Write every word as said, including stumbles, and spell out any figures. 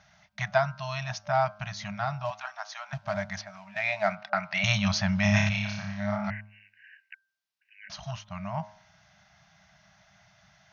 que tanto él está presionando a otras naciones para que se dobleguen ant- ante ellos en vez de... Es justo, ¿no?